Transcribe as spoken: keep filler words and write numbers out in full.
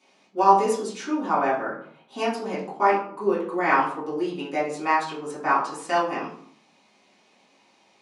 While this was true, however, Hansel had quite good ground for believing that his master was about to sell him.